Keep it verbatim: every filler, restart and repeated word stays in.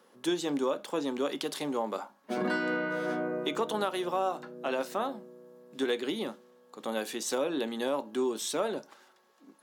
deuxième doigt, troisième doigt et quatrième doigt en bas. Et quand on arrivera à la fin de la grille, quand on a fait sol, la mineur, do, sol,